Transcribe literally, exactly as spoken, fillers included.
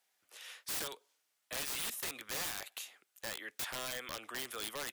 So, as you think back at your time on Greenville, you've already